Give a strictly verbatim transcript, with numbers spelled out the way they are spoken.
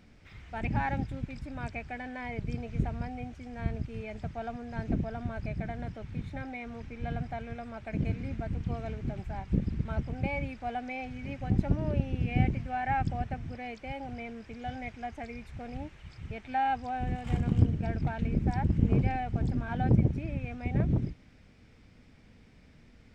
పరిహారం చూపించి మాకెక్కడన్నా దీనికి సంబంధించిన దానికి ఎంత పొలం ఉందో అంత పొలం మాకు ఎక్కడన్నా తొక్కించినా మేము పిల్లలం తల్లులం అక్కడికి వెళ్ళి బతుక్కోగలుగుతాం సార్. మాకుండేది ఈ పొలమే. ఇది కొంచెము ఈ ఏటి ద్వారా కోతకు గురైతే మేము పిల్లల్ని ఎట్లా చదివించుకొని ఎట్లా భోజనం గడపాలి సార్? మీరే కొంచెం ఆలోచించి ఏమైనా